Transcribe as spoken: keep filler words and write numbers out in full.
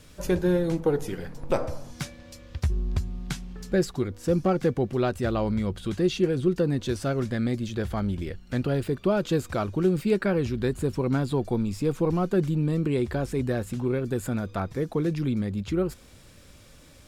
de împărțire. Da. Pe scurt, se împarte populația la o mie opt sute și rezultă necesarul de medici de familie. Pentru a efectua acest calcul, în fiecare județ se formează o comisie formată din membrii ai Casei de Asigurări de Sănătate, Colegiului Medicilor